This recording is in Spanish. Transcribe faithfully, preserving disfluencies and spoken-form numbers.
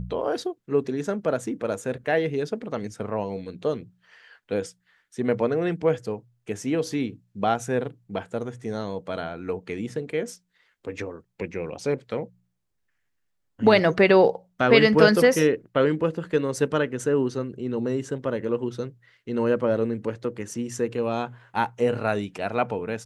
todo eso lo utilizan para sí, para hacer calles y eso, pero también se roban un montón. Entonces, si me ponen un impuesto que sí o sí va a ser, va a estar destinado para lo que dicen que es, pues yo, pues yo lo acepto. Bueno, Imagínate, pero, pago pero impuestos entonces, que, pago impuestos que no sé para qué se usan y no me dicen para qué los usan y no voy a pagar un impuesto que sí sé que va a erradicar la pobreza.